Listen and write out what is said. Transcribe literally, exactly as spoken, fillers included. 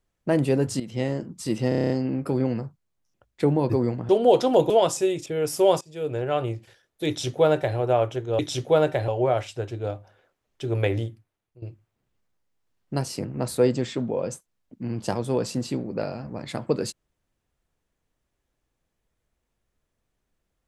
那你觉得几天几天够用呢？周末够用吗？周末周末观望期其实斯旺西就能让你最直观的感受到这个最直观的感受威尔士的这个这个美丽。嗯，那行，那所以就是我，嗯，假如说我星期五的晚上，或者